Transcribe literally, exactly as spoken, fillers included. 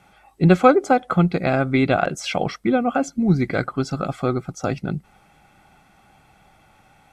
In der Folgezeit konnte er weder als Schauspieler noch als Musiker größere Erfolge verzeichnen.